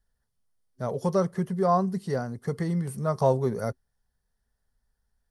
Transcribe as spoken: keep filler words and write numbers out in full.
Ya o kadar kötü bir andı ki yani köpeğim yüzünden kavga ediyor.